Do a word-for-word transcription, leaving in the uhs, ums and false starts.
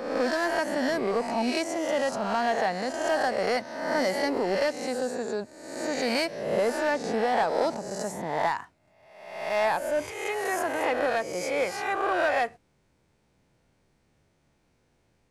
골드만삭스는 미국 경기 침체를 전망하지 않는 투자자들은 현 에스 앤 피 오백 지수 수준, 수준이 매수할 기회라고 덧붙였습니다. 네, 앞서 특징주에서도 살펴봤듯이 쉘브론과 같은